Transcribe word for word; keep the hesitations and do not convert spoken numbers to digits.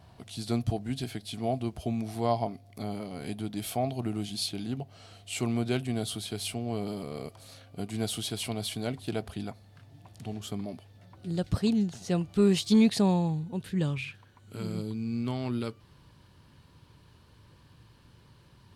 qui se donne pour but effectivement de promouvoir euh, et de défendre le logiciel libre sur le modèle d'une association, euh, d'une association nationale qui est l'April, dont nous sommes membres. L'April, c'est un peu Linux en, en plus large. Euh, non, l'April.